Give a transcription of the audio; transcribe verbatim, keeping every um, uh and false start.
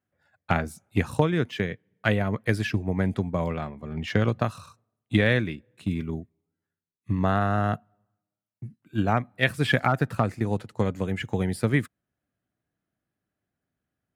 אז יכול להיות שהיה איזשהו מומנטום בעולם, אבל אני שואל אותך, יעלי, כאילו, מה, למ, איך זה שאת התחלת לראות את כל הדברים שקורים מסביב?